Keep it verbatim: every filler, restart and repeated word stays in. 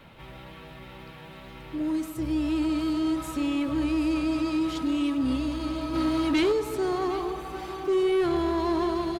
Мой сын Всевышний в небесах,